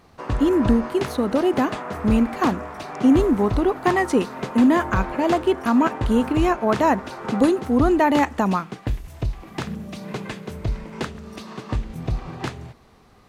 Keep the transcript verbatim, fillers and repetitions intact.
ᱤᱧ ᱫᱩᱠᱤᱧ ᱥᱚᱫᱚᱨᱮᱫᱟ, ᱢᱮᱱᱠᱷᱟᱱ ᱤᱧᱤᱧ ᱵᱚᱛᱚᱨᱚᱜ ᱠᱟᱱᱟ ᱡᱮ ᱚᱱᱟ ᱟᱠᱷᱲᱟ ᱞᱟᱹᱜᱤᱫ ᱟᱢᱟᱜ ᱠᱮᱠ ᱨᱮᱭᱟᱜ ᱚᱨᱰᱟᱨ ᱵᱟᱹᱧ ᱯᱩᱨᱩᱱ ᱫᱟᱲᱮᱭᱟᱜ ᱛᱟᱢᱟ ᱾